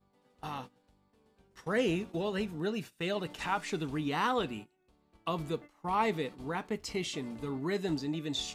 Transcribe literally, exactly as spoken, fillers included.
Uh, Prey, well, they really fail to capture the reality of the private repetition, the rhythms, and even